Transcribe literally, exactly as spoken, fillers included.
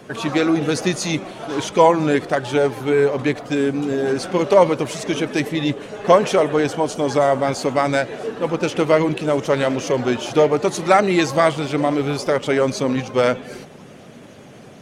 W trakcie wielu inwestycji szkolnych, także w obiekty sportowe, to wszystko się w tej chwili kończy albo jest mocno zaawansowane, no bo też te warunki nauczania muszą być dobre. To, co dla mnie jest ważne, że mamy wystarczającą liczbę